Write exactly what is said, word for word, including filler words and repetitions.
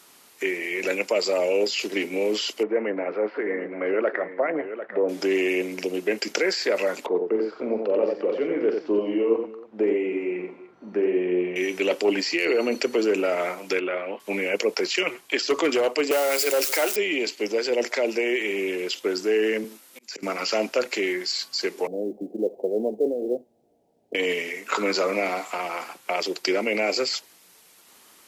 Eh, el año pasado sufrimos pues, de amenazas en medio de la campaña, donde en dos mil veintitrés se arrancó pues, como toda la situación y el estudio de, de, de la policía y obviamente pues, de, la, de la unidad de protección. Esto conlleva pues, ya ser alcalde y después de ser alcalde, eh, después de Semana Santa, que se pone difícil las cosas en Montenegro, eh, comenzaron a, a, a surtir amenazas.